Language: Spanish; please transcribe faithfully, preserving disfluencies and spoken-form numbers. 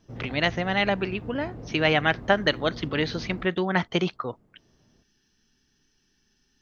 primera semana de la película se iba a llamar Thunderbolts y por eso siempre tuvo un asterisco.